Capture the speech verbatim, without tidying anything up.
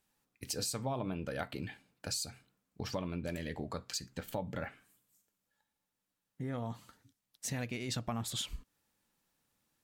itse asiassa valmentajakin tässä. Uusi valmentaja neljä kuukautta sitten, Fabre. Joo, sielläkin iso panostus.